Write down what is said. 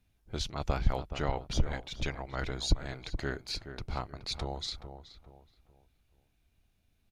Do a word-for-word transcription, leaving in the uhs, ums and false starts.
His mother held jobs at General Motors and Gertz department stores.